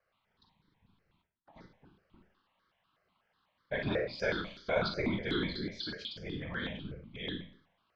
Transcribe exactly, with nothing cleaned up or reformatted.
Okay, so first thing we do is we switch to the arrangement view.